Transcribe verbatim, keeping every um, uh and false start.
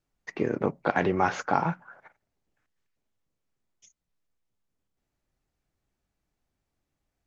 ですけど、どっかありますか？